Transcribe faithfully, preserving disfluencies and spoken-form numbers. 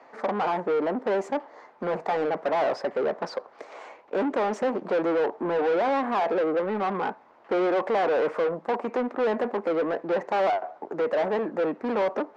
formadas de la empresa no están en la parada, o sea que ya pasó. Entonces yo digo, me voy a bajar, le digo a mi mamá, pero claro, fue un poquito imprudente porque yo, me, yo estaba detrás del, del piloto